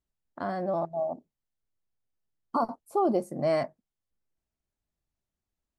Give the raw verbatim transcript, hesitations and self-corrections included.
あの、あ、そうですね。